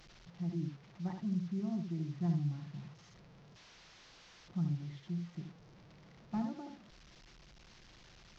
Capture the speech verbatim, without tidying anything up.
طریق و امتیاز زن و مرد است. پانوشت سی. بنابر